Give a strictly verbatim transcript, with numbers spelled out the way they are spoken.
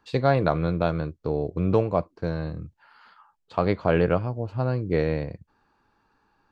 시간이 남는다면 또 운동 같은 자기 관리를 하고 사는 게